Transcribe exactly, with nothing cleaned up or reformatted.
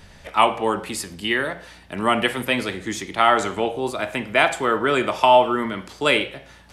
outboard piece of gear and run different things like acoustic guitars or vocals, I think that's where really the hall room and plate